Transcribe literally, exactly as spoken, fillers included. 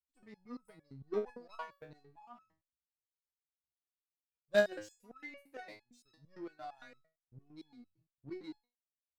to be moving in your life and in mine, then there's three things that you and I need. We need